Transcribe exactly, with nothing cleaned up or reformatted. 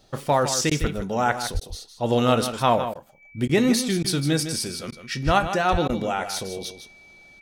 are far safer than black souls, although not as powerful. Beginning students of mysticism should not dabble in black souls